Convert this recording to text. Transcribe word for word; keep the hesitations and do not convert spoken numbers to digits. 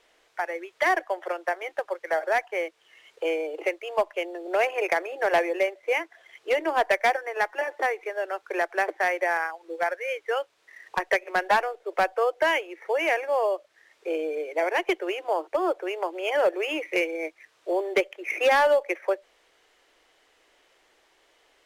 para evitar confrontamientos, porque la verdad que eh, sentimos que no es el camino la violencia, y hoy nos atacaron en la plaza diciéndonos que la plaza era un lugar de ellos, hasta que mandaron su patota y fue algo, eh, la verdad que tuvimos, todos tuvimos miedo, Luis, eh, un desquiciado que fue